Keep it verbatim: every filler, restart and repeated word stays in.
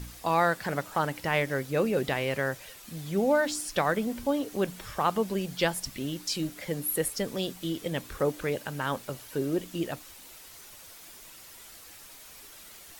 are kind of a chronic dieter, yo-yo dieter, your starting point would probably just be to consistently eat an appropriate amount of food, eat a